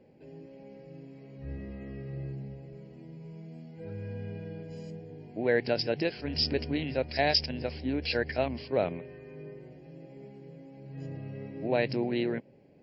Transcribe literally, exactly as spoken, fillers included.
Where does the difference between the past and the future come from? Why do we